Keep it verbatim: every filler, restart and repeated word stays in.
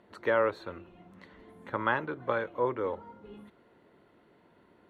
garrison, commanded by Odo.